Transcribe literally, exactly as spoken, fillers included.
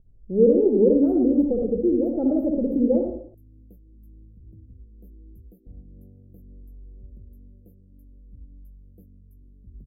ஒரே ஒரு நாள் லீவு போட்டதுக்கு ஏன் சம்பளத்தை பிடிச்சிங்க?